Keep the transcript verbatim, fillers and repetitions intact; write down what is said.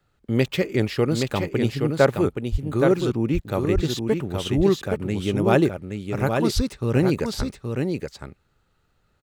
مےٚ چھےٚ insurance company ہنٛد طرفہٕ غٲر ضروری کوریجس پیٹھ وصول کرنہٕ ینہٕ والہِ رقمہٕ سۭتۍ حٲرانی گژھان۔